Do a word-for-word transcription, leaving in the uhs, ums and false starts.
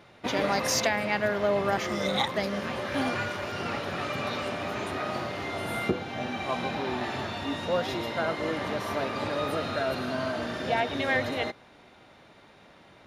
And like staring at her little Russian thing. And probably before she's probably just like overcrowding now. Yeah, I can do everything.